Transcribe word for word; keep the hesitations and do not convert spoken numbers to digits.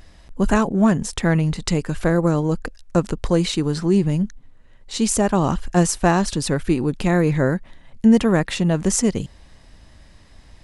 Without once turning to take a farewell look of the place she was leaving, she set off, as fast as her feet would carry her, in the direction of the city.